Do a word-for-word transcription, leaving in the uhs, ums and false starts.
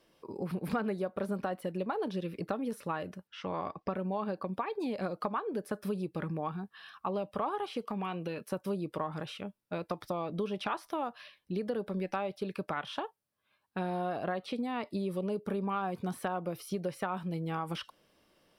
в мене є презентація для менеджерів, і там є слайд, що перемоги компанії, команди – це твої перемоги, але програші команди – це твої програші. Тобто дуже часто лідери пам'ятають тільки перше речення, і вони приймають на себе всі досягнення важкого